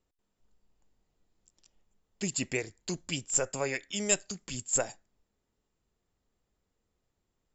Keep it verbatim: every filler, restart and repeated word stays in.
ты теперь тупица твое имя тупица